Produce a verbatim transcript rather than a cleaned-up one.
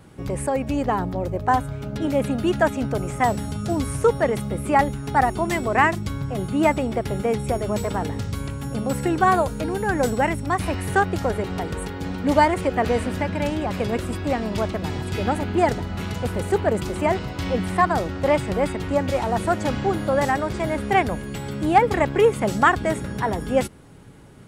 Soy Vida, Amor de Paz y les invito a sintonizar un súper especial para conmemorar el Día de Independencia de Guatemala. Hemos filmado en uno de los lugares más exóticos del país, lugares que tal vez usted creía que no existían en Guatemala, así que no se pierda este súper especial el sábado trece de septiembre a las ocho en punto de la noche en estreno y el reprise el martes a las diez.